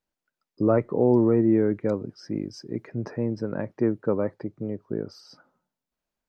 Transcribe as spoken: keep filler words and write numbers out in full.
Like all radio galaxies, it contains an active galactic nucleus.